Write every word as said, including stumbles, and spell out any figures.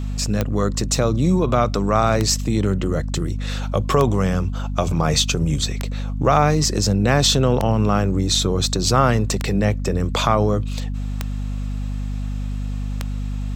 Network to tell you about the Rise Theater Directory, a program of Maestro Music. Rise is a national online resource designed to connect and empower